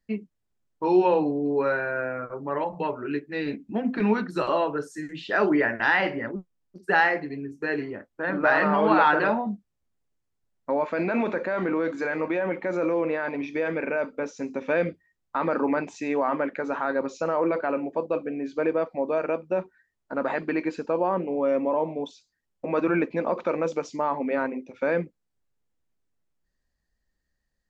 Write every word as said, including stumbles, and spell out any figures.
هو و- ومروان بابلو الاثنين. ممكن ويجز اه بس مش قوي يعني، عادي يعني، ويجز عادي بالنسبه لي يعني، فاهم، لا مع انا ان هو هقول لك انا، اعلاهم. هو فنان متكامل ويجز، لانه بيعمل كذا لون يعني، مش بيعمل راب بس، انت فاهم. عمل رومانسي وعمل كذا حاجه، بس انا اقول لك على المفضل بالنسبه لي بقى في موضوع الراب ده. انا بحب ليجاسي طبعا ومروان موسى. هما دول الاتنين اكتر ناس بسمعهم يعني، انت فاهم.